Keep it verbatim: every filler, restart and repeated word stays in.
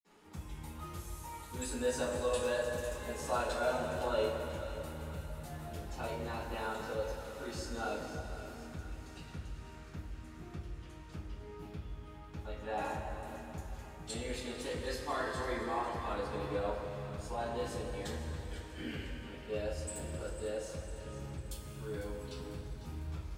Loosen this up a little bit and slide it right on the plate. And tighten that down until it's pretty snug. Like that. Then you're just going to take this part, is where your Mod Podge is going to go. Slide this in here. Like this, and put this through.